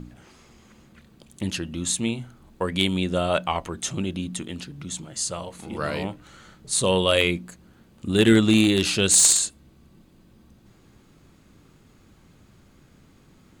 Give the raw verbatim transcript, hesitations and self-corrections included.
introduced me or gave me the opportunity to introduce myself, you right. know? So, like, literally it's just